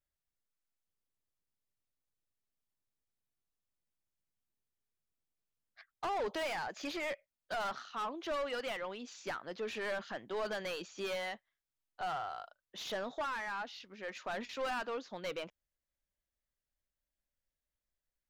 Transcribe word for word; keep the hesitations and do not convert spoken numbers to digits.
哦，对呀，其实呃，杭州有点容易想的就是很多的那些呃神话呀，是不是传说呀，都是从那边